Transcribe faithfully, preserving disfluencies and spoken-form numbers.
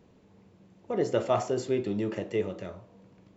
what is the fastest way to New Cathay Hotel